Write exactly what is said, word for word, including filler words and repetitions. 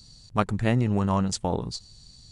My companion went on as follows.